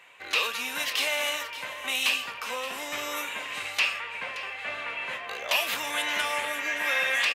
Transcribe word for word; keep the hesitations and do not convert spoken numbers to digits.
Lord, you have kept me close, but over and over